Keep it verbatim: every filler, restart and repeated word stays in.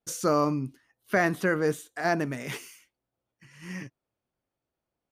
some fan service anime.